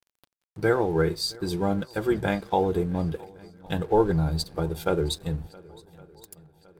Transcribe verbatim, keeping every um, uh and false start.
Barrel Race is run every bank holiday Monday and organized by the Feathers Inn.